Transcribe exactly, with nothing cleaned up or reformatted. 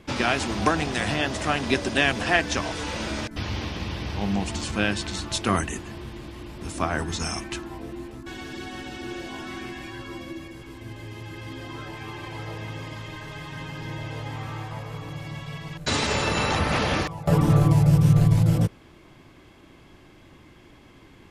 Guys were burning their hands trying to get the damn hatch off. Almost as fast as it started, the fire was out.